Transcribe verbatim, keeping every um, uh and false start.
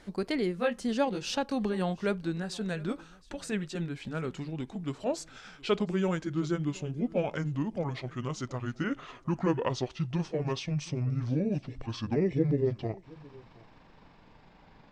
Côté les voltigeurs de Châteaubriand, club de National deux, pour ses huitièmes de finale, toujours de Coupe de France. Châteaubriand était deuxième de son groupe en N deux quand le championnat s'est arrêté. Le club a sorti deux formations de son niveau au tour précédent, Romorantin